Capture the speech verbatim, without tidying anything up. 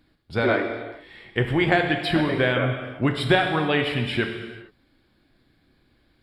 Is that right? A, if we had the two of them, which that relationship